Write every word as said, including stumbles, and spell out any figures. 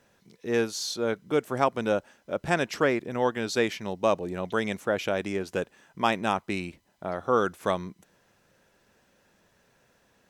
is uh, good for helping to uh, penetrate an organizational bubble, you know, bring in fresh ideas that might not be uh, heard from